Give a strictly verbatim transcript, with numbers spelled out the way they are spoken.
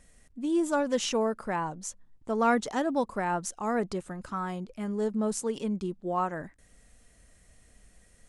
These are the shore crabs. The large edible crabs are a different kind and live mostly in deep water.